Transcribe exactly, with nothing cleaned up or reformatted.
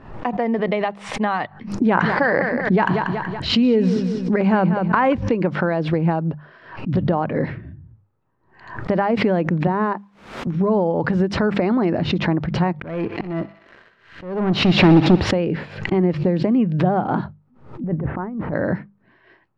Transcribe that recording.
at the end of the day, that's not yeah. her. Yeah. Yeah. Yeah. Yeah. She is Rahab. Rahab. I think of her as Rahab, the daughter. That I feel like that role, because it's her family that she's trying to protect, right? And it, they're the ones she's trying to keep safe. And if there's any the that defines her,